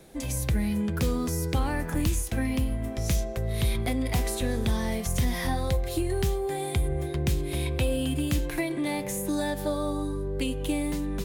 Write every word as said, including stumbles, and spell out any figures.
They sprinkle sparkly springs and extra lives to help you win. eighty print next level begin.